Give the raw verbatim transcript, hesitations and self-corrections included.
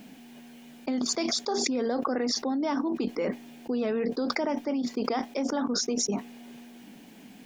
El sexto cielo corresponde a Júpiter, cuya virtud característica es la justicia.